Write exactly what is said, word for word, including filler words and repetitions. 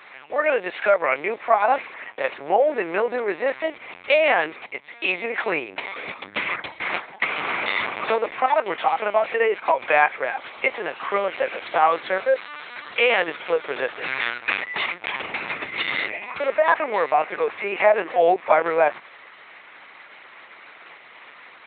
we're going to discover a new product that's mold and mildew resistant, and it's easy to clean. So the product we're talking about today is called Back Wrap. It's an acrylic that's a solid surface, and it's slip resistant. So the bathroom we're about to go see had an old fiberglass